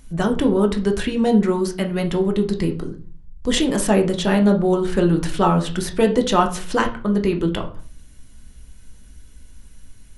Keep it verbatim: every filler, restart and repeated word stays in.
Without a word, the three men rose and went over to the table, pushing aside the china bowl filled with flowers to spread the charts flat on the tabletop.